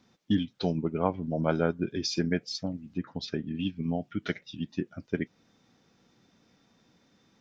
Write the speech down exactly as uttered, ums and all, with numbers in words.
Il tombe gravement malade et ses médecins lui déconseillent vivement toute activité intellectuelle.